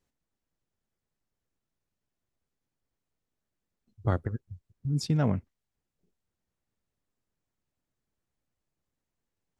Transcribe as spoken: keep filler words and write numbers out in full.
Barbarian. I haven't seen that one.